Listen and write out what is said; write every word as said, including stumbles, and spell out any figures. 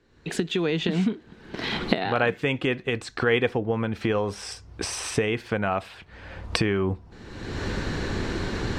situation. Yeah. But I think it it's great if a woman feels safe enough to